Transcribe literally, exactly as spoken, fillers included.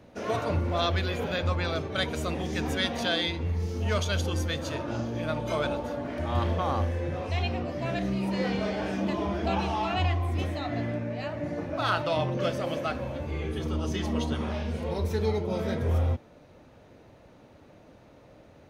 Potom pa vidjeli ste da je dobila prekrasan buket cveća i još nešto u sveće, jedan koverat. Aha. Da li kako kovertice, kad dobim koverat, svi se obraduju, jel? Pa dobro, to je samo znak, čisto da se ispoštujemo. Koliko se dugo poznajete?